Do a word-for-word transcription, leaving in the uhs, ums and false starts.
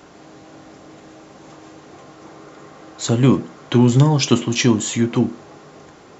салют ты узнала что случилось с youtube